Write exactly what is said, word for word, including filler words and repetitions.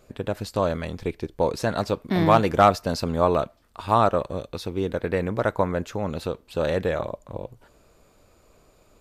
Det där förstår jag mig inte riktigt på. Sen alltså mm. en vanlig gravsten som ju alla har och, och så vidare, det är nu bara konventioner, så, så är det och, och